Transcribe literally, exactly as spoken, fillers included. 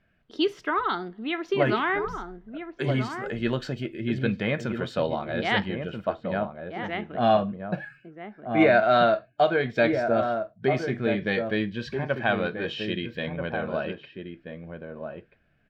He's strong. Have you ever seen like, his arms? Have you ever seen his arms? He looks like he, he's, he's been dancing for so long. I just yeah. think he just fucked me up. Yeah, exactly. Um, exactly. But yeah, uh, other exec yeah, stuff, uh, basically, exec they, stuff, they just kind of have a, this shitty thing where they're like, shitty thing where they're like,